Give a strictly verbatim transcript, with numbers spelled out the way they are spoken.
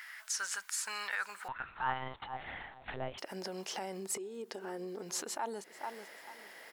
zu sitzen, irgendwo im Wald, vielleicht an so einem kleinen See dran und es ist alles, ist alles, ist alles.